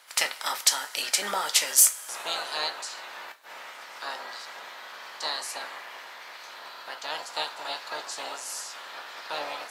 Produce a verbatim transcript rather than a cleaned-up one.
after eighteen marches. Spearhead and Dazzle. I don't think my coaches bearing